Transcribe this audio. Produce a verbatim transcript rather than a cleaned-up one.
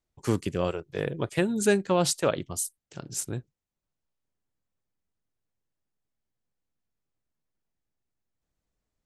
空気ではあるんで、まあ、健全化はしてはいますって感じですね。